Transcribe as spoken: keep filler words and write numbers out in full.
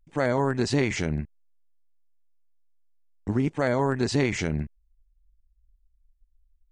prioritization, reprioritization,